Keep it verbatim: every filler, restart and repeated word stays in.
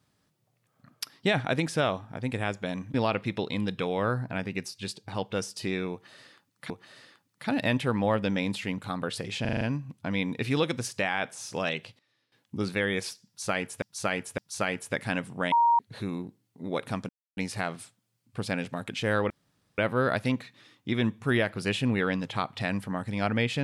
Yeah, I think so. I think it has been a lot of people in the door, and I think it's just helped us to kind of enter more of the mainstream conversation. I mean, if you look at the stats, like those various sites, that, sites, that, sites that kind of rank who, what companies have percentage market share or whatever, I think even pre-acquisition, we were in the top ten for marketing automation.